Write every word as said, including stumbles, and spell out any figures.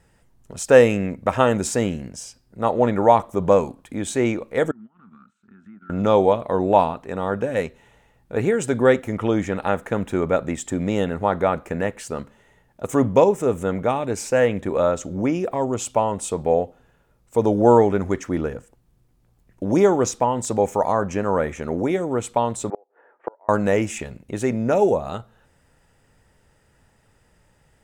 staying behind the scenes, not wanting to rock the boat. You see, every one of us is either Noah or Lot in our day. But here's the great conclusion I've come to about these two men and why God connects them. Through both of them, God is saying to us, we are responsible for the world in which we live. We are responsible for our generation. We are responsible for our nation. You see, Noah